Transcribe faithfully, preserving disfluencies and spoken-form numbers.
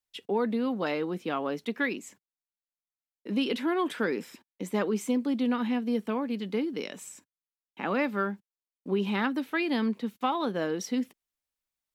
or do away with Yahweh's decrees. The eternal truth is that we simply do not have the authority to do this. However, we have the freedom to follow those who